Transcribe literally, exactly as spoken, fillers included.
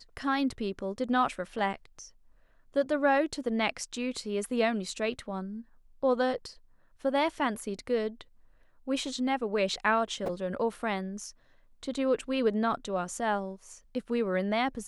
kind people did not reflect that the road to the next duty is the only straight one, or that, for their fancied good, we should never wish our children or friends to do what we would not do ourselves if we were in their position.